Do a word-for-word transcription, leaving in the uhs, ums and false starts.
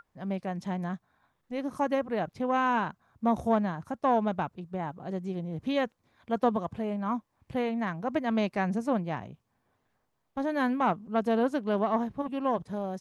อเมริกันใช้นะนี่ก็ข้อได้เปรียบที่ว่าบางคนอ่ะเขาโตมาแบบอีกแบบอาจจะดีกว่านี้พี่เราโตมากับเพลงเนาะเพลงหนังก็เป็นอเมริกันซะส่วนใหญ่เพราะฉะนั้นแบบเราจะรู้สึกเลยว่าโอ้ยพวกยุโรปเธอ